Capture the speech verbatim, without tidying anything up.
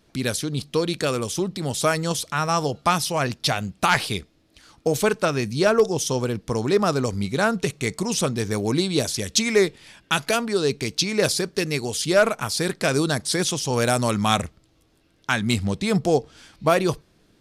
inspiración histórica de los últimos años ha dado paso al chantaje. Oferta de diálogo sobre el problema de los migrantes que cruzan desde Bolivia hacia Chile a cambio de que Chile acepte negociar acerca de un acceso soberano al mar. Al mismo tiempo, varios